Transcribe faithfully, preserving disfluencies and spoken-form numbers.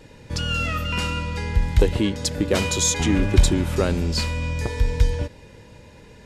The heat began to stew the two friends.